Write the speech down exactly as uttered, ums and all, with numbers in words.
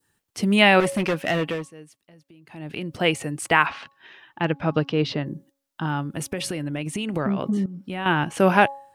To me, I always think of editors as, as being kind of in place and staff at a publication, um, especially in the magazine world. Mm-hmm. Yeah. So how